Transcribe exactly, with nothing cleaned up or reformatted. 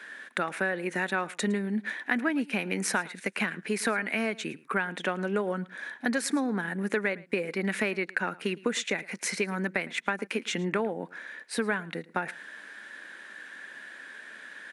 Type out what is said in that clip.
off early that afternoon, and when he came in sight of the camp, he saw an air jeep grounded on the lawn, and a small man with a red beard in a faded khaki bush jacket sitting on the bench by the kitchen door, surrounded by